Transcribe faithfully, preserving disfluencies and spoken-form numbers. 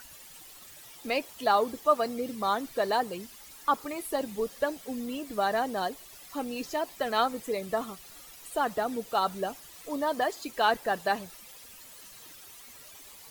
ਮੈਂ ਕਲਾਉਡ ਭਵਨ ਨਿਰਮਾਣ ਕਲਾ ਲਈ ਆਪਣੇ ਸਰਬੋਤਮ ਉਮੀਦਵਾਰਾਂ ਨਾਲ ਹਮੇਸ਼ਾ ਤਣਾਅ ਵਿੱਚ ਰਹਿੰਦਾ ਹਾਂ। ਸਾਡਾ ਮੁਕਾਬਲਾ ਉਨ੍ਹਾਂ ਦਾ ਸ਼ਿਕਾਰ ਕਰਦਾ ਹੈ।